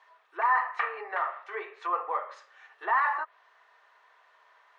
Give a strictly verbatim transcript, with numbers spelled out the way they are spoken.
Latina, three, so it works. Last